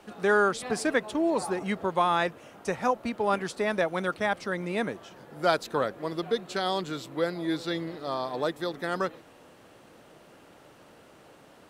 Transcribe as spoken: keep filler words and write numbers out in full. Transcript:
There are specific tools that you provide to help people understand that when they're capturing the image. That's correct. One of the big challenges when using uh, a light field camera